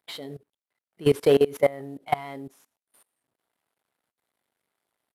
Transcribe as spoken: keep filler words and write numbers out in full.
these days and and